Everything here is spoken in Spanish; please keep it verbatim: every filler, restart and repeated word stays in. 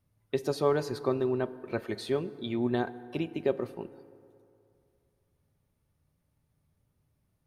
Estas obras esconden una reflexión y una crítica profunda.